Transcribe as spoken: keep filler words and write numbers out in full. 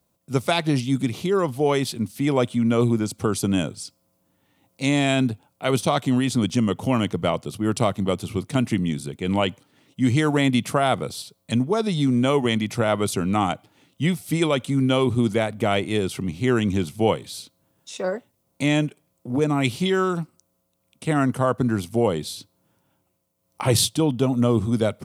the fact is you could hear a voice and feel like you know who this person is. And I was talking recently with Jim McCormick about this. We were talking about this with country music. And like you hear Randy Travis, and whether you know Randy Travis or not, you feel like you know who that guy is from hearing his voice. Sure. And when I hear Karen Carpenter's voice, I still don't know who that